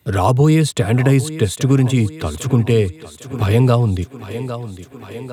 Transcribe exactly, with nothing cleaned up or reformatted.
రాబోయే standardized test గురించి తలుచుకుంటే భయంగా ఉంది.